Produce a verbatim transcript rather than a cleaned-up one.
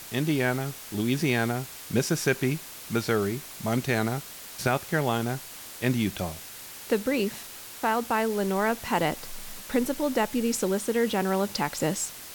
Indiana, Louisiana, Mississippi, Missouri, Montana, South Carolina, and Utah. The brief, filed by Lenora Pettit, Principal Deputy Solicitor General of Texas,